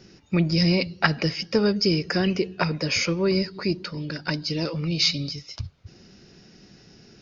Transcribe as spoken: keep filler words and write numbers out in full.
mu gihe adafite ababyeyi kandi adashoboye kwitunga agira umwishingizi